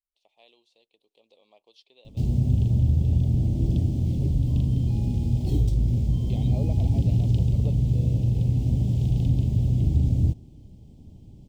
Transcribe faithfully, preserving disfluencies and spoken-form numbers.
في حاله وساكت والكلام ده، ما كنتش كده ابدا. يعني اقول لك على حاجه، انا برضك